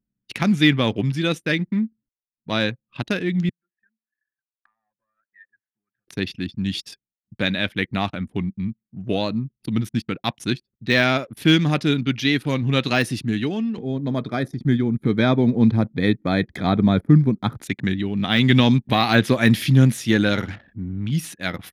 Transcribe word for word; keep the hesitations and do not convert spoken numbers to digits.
Ich kann sehen, warum sie das denken, weil hat er irgendwie tatsächlich nicht Ben Affleck nachempfunden worden, zumindest nicht mit Absicht. Der Film hatte 'n Budget von hundertdreißig Millionen und noch mal dreißig Millionen für Werbung und hat weltweit grade mal fünfundachtzig Millionen eingenommen, war also ein finanzieller Misserfolg.